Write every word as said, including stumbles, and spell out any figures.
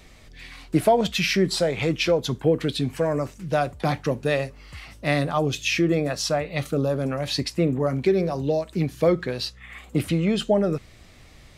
If I was to shoot, say, headshots or portraits in front of that backdrop there, and I was shooting at, say, f eleven or f sixteen, where I'm getting a lot in focus, if you use one of the